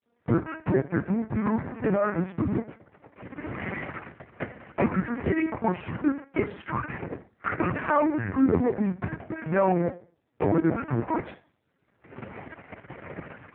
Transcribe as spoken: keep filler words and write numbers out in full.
And I was any question history and how we really know what it was.